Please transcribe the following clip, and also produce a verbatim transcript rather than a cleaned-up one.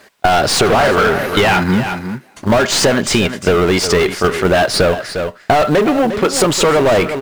uh, Survivor. Yeah. Mm-hmm. March seventeenth, the release date for, for that. So uh, maybe we'll put some sort of like